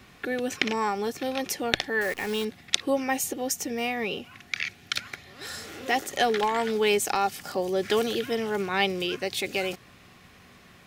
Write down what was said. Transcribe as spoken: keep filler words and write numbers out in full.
agree with Mom. Let's move into a herd. I mean, who am I supposed to marry? That's a long ways off, Cola. Don't even remind me that you're getting...